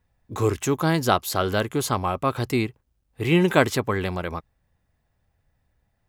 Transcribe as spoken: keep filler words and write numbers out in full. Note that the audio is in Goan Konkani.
घरच्यो कांय जापसालदारक्यो सांबाळपाखातीर रीण काडचें पडलें मरे म्हाका.